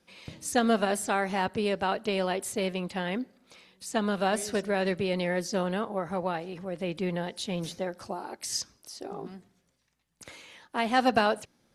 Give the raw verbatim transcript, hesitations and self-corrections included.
Some of us are happy about daylight saving time. Some of us would rather be in Arizona or Hawaii, where they do not change their clocks. So mm-hmm. I have about